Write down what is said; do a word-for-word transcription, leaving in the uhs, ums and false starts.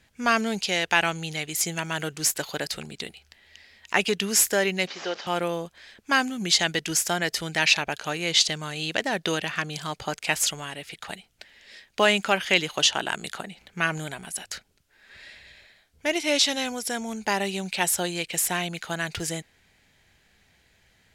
ممنون که برام می‌نویسین و منو دوست خودتون می‌دونین. اگه دوست دارین اپیزودها رو، ممنون میشم به دوستانتون در شبکه‌های اجتماعی و در دور همیها پادکست رو معرفی کنین. با این کار خیلی خوشحالم می‌کنین. ممنونم ازتون. مدیتیشن امروزمون برای اون کساییه که سعی می‌کنن تو زندگی